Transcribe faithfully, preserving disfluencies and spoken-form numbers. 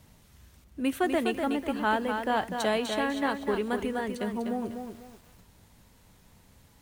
މިފަދަ ނިކަމެތި ހާލެއްގައި ޖައިޝާންއާ ކުރިމަތިލާން ޖެހުމުން